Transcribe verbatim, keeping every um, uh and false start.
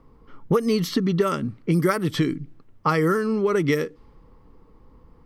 What needs to be done? Ingratitude. I earn what I get.